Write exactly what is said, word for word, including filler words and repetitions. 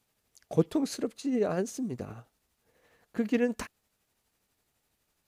고통스럽지 않습니다. 그 길은 다